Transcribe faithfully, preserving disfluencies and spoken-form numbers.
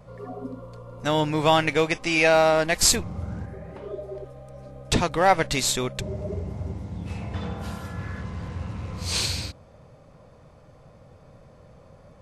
Then we'll move on to go get the uh, next suit. Ta gravity suit.